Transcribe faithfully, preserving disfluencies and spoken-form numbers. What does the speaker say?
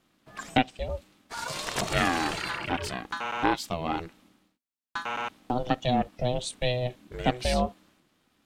Yeah, that's it. That's the one. Don't let your dreams be trivial.